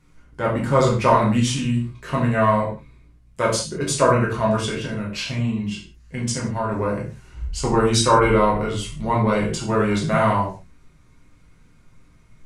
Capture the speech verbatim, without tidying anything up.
that because of John Amaechi coming out, that's it started a conversation and a change in Tim Hardaway. So where he started out as one way to where he is now,